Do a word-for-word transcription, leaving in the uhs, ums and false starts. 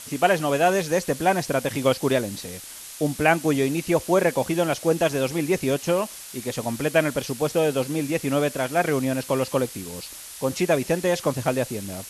Principales novedades de este plan estratégico escurialense. Un plan cuyo inicio fue recogido en las cuentas de dos mil dieciocho y que se completa en el presupuesto de dos mil diecinueve tras las reuniones con los colectivos. Conchita Vicente es concejal de Hacienda.